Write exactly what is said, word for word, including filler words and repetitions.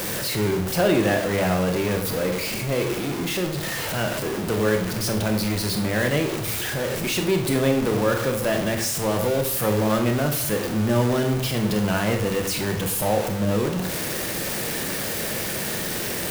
to tell you that reality of like, hey, you should, uh, the word sometimes used is marinate, right? You should be doing the work of that next level for long enough that no one can deny that it's your default mode.